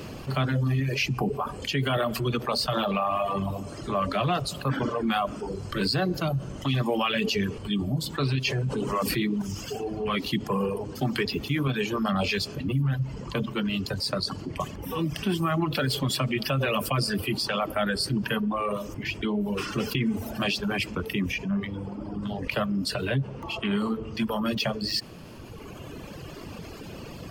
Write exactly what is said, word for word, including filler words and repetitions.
care mai e și Popa. Cei care am făcut deplasarea la, la Galați, toată lumea prezentă. Mâine vom alege primul unsprezece, deci va fi o echipă competitivă, deci nu menajez pe nimeni, pentru că ne interesează cupa. Am pus mai multă responsabilitate la faze fixe la care suntem, nu știu, plătim, meci de meci plătim și nu, nu chiar nu înțeleg. Și eu, din moment ce am zis